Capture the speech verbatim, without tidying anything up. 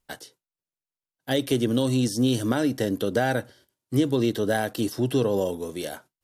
Aj keď mnohí z nich mali tento dar, neboli to dáki futurológovia.